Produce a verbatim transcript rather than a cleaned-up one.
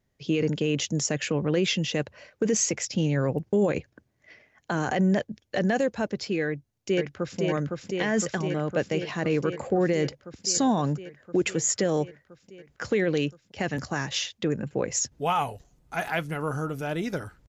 he had engaged in sexual relationship with a sixteen-year-old boy. Uh, an- another puppeteer did perform, did perform as did Elmo, did but they had a recorded did song, did which was still did clearly Kevin Clash doing the voice. Wow. I- I've never heard of that either.